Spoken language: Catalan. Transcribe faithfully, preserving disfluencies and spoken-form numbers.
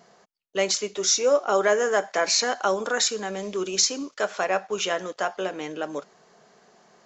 La institució haurà d'adaptar-se a un racionament duríssim que farà pujar notablement la mortalitat.